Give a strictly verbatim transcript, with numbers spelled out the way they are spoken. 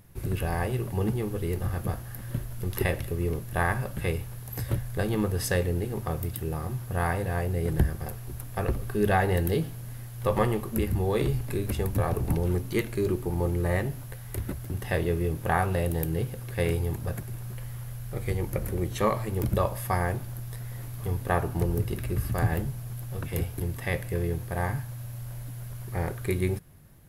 từ rái được muốn nhiều vật nó hai bạn mình thẹp cho việc một đá ok lấy nhưng mà tôi xây lên đấy không ở vì chỗ lắm rái rái này là bạn bạn cứ rái này đấy tóm bao nhiêu cũng biết mối cứ trong pra được môn mình tiết cứ được môn lén theo giờ việc pra lên này đấy ok nhưng bật ok nhưng bật với chó hay nhưng đọ phán nhưng pra được môn mình tiết cứ phán ok nhưng thẹp giờ việc pra bạn cứ dừng